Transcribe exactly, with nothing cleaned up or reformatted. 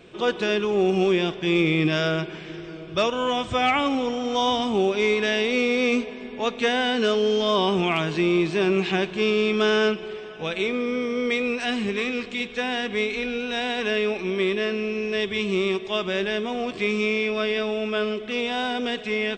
قتلوه يقينا بل رفعه الله إليه وكان الله عزيزا حكيما وإن من أهل الكتاب إلا ليؤمنن به قبل موته ويوم القيامة